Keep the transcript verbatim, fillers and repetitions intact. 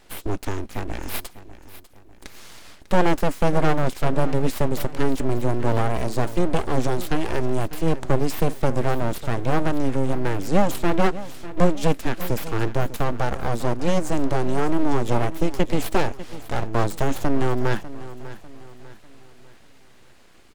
متأکد است. دولت فدرال استرالیا دویست و بیست و پنج میلیون دلار اضافی به آژانس‌های امنیتی پلیس فدرال استرالیا و نیروی مرزی استرالیا بودجه تخصیص خواهد داد تا بر آزادی زندانیان مهاجرتی که پیشتر در بازداشت نامحدود